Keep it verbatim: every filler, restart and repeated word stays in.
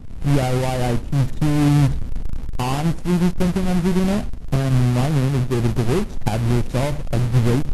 D I Y I T series on three D printing on ZDNet. And my name is David DeWitt. Have yourself a great